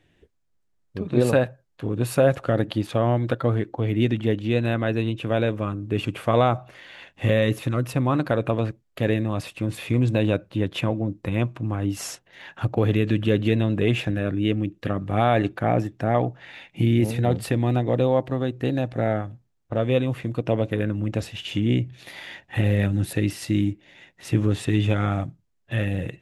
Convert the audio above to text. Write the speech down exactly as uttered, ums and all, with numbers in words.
Tudo Tranquilo? certo, tudo certo, cara. Aqui só muita corre- correria do dia a dia, né? Mas a gente vai levando. Deixa eu te falar. eh, esse final de semana, cara, eu tava querendo assistir uns filmes, né? Já, já tinha algum tempo, mas a correria do dia a dia não deixa, né? Ali é muito trabalho, casa e tal. E esse final de Uhum. semana agora eu aproveitei, né, pra, pra ver ali um filme que eu tava querendo muito assistir. Eh, eu não sei se, se você já.